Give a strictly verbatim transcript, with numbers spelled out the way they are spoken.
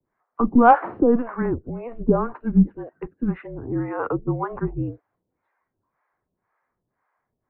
A glass-sided ramp leads down to the basement exhibition area of the Wengerthal.